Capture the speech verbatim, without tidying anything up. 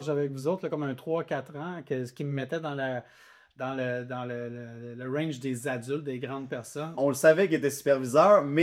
avec vous autres, là, comme un trois quatre ans, que, ce qui me mettait dans la... dans le, dans le, le, le range des adultes, des grandes personnes. On le savait qu'il était superviseur, mais